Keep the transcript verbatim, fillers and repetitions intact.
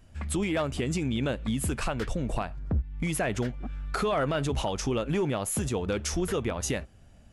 足以让田径迷们一次看个痛快。预赛中，科尔曼就跑出了六秒四九的出色表现。